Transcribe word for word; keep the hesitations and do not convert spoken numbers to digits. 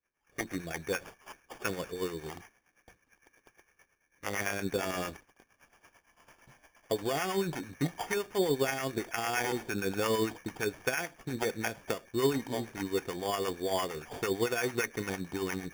empty my gut somewhat literally. And uh, around, be careful around the eyes and the nose, because that can get messed up really easily with a lot of water. So what I recommend doing